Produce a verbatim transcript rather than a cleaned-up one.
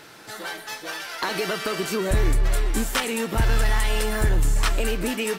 I give a fuck what you heard. You say that you poppin', but I ain't heard 'em. Any beat that you